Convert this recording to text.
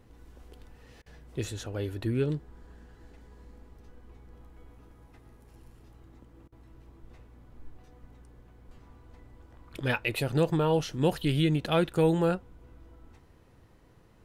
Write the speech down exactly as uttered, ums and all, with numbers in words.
Dus het zal even duren. Maar ja, ik zeg nogmaals, mocht je hier niet uitkomen,